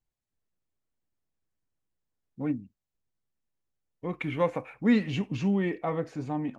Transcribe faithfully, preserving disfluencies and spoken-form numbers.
Oui. Ok, je vois ça. Oui, jou- jouer avec ses amis